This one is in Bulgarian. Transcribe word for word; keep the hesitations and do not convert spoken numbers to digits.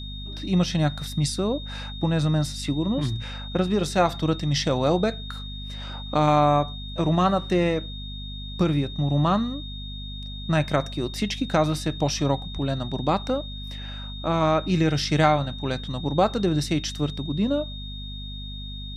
имаше някакъв смисъл, поне за мен със сигурност. Mm. Разбира се, авторът е Мишел Уелбек. А, романът е първият му роман, най-краткият от всички, казва се По-широко поле на борбата а, или Разширяване полето на борбата, деветдесет и четвърта година.